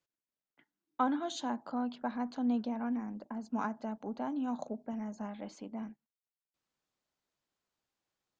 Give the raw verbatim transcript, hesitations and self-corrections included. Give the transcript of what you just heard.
آنها شکاک و حتی نگرانند از مؤدب بودن یا خوب به نظر رسیدن.